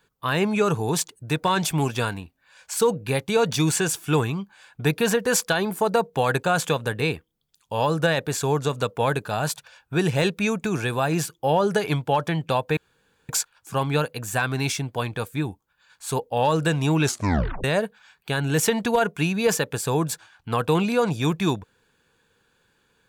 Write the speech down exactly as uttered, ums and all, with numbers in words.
I am your host Dipansh Moorjani. So get your juices flowing because it is time for the podcast of the day. All the episodes of the podcast will help you to revise all the important topics from your examination point of view. So all the new listeners there can listen to our previous episodes not only on YouTube